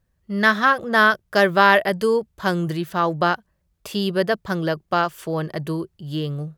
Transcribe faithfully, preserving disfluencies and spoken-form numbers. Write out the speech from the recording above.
ꯅꯍꯥꯛꯅ ꯀꯔꯕꯥꯔ ꯑꯗꯨ ꯐꯪꯗ꯭ꯔꯤꯐꯥꯎꯕ ꯊꯤꯕꯗ ꯐꯪꯂꯛꯄ ꯐꯣꯟ ꯑꯗꯨ ꯌꯦꯡꯎ꯫